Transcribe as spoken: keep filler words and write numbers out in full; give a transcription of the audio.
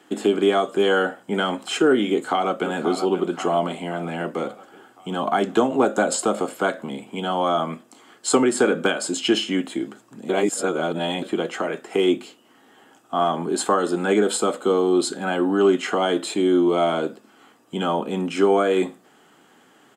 Negativity out there, you know, sure, you get caught up in it. There's a little bit of drama here and there, but, you know, I don't let that stuff affect me. You know, um, somebody said it best. It's just YouTube. I said that an attitude I try to take um, as far as the negative stuff goes, and I really try to, uh, you know, enjoy